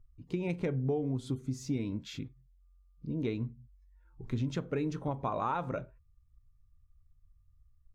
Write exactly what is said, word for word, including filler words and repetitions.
E quem é que é bom o suficiente? Ninguém. O que a gente aprende com a palavra